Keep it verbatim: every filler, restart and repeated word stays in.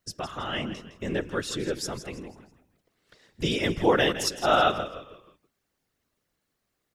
behind in their pursuit of something more. The importance of